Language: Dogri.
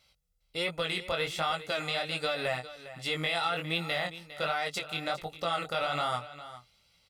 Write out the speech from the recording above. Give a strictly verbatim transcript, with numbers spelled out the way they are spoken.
एह् बड़ी परेशान करने आह्ली गल्ल ऐ जे में हर म्हीनै कराए च किन्ना भुगतान करा ना आं।